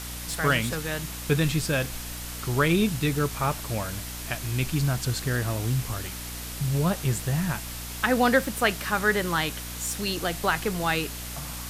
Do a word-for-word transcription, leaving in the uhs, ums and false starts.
Springs. So good. But then she said, Grave Digger popcorn at Mickey's Not So Scary Halloween Party. What is that? I wonder if it's like covered in like sweet, like black and white